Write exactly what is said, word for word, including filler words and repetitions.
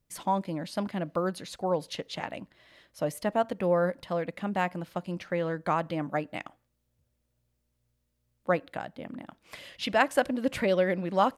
honking or some kind of birds or squirrels chit-chatting. So I step out the door, tell her to come back in the fucking trailer goddamn right now. Right goddamn now. She backs up into the trailer and we lock